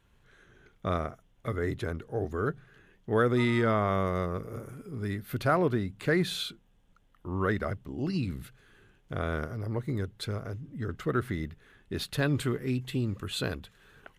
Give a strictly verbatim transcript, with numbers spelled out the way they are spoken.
uh, of eight and over, where the uh, the fatality case rate, I believe, uh, and I'm looking at, uh, at your Twitter feed, is ten to eighteen percent.